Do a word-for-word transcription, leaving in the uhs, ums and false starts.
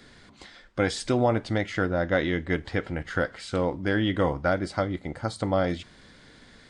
But I still wanted to make sure that I got you a good tip and a trick. So there you go. That is how you can customize